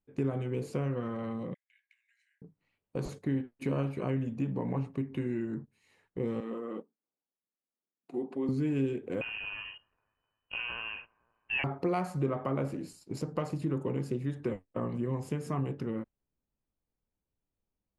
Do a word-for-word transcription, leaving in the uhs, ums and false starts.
C'était l'anniversaire. euh, Est-ce que tu as, tu as une idée? Bon, moi, je peux te euh, proposer euh, la place de la Palace. Je ne sais pas si tu le connais, c'est juste euh, environ cinq cents mètres.